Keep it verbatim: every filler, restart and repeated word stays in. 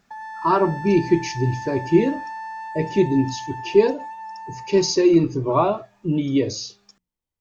A Rebbi kečč d lfakir, ad k-id-nettfekkir, efk-as ayen tebɣa nneyya-s.